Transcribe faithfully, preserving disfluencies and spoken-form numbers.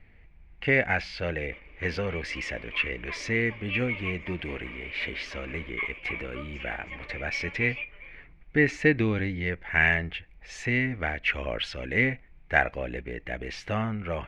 که از سال هزار و سیصد و چهل و سه به جای دو دوره شش ساله ابتدایی و متوسطه به سه دوره پنج، سه و چهار ساله در قالب دبستان راه